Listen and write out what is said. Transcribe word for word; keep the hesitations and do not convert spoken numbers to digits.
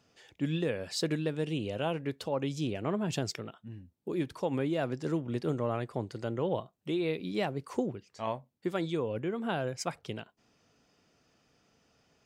du löser, du levererar, du tar dig igenom de här känslorna. Mm. Och ut kommer jävligt roligt underhållande content ändå. Det är jävligt coolt. Ja. Hur fan gör du de här svackorna?